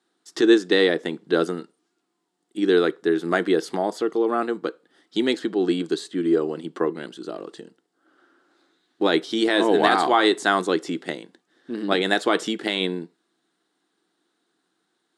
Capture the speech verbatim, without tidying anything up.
to this day, I think doesn't either, like, there's might be a small circle around him, but he makes people leave the studio when he programs his auto-tune. Like, he has, oh, and wow. that's why it sounds like T-Pain. Mm-hmm. Like, and that's why T-Pain